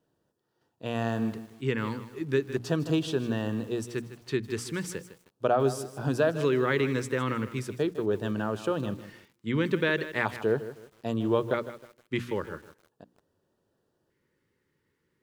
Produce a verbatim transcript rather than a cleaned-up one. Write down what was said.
And, you know, the, the temptation then is to, to dismiss it. But I was I was actually writing this down on a piece of paper with him, and I was showing him, you went to bed after, and you woke up before her.